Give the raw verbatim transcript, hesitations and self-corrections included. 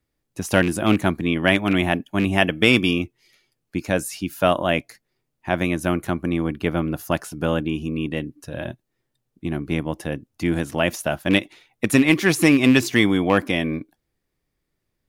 to start his own company right when we had when he had a baby, because he felt like having his own company would give him the flexibility he needed to, you know, be able to do his life stuff. And it it's an interesting industry we work in.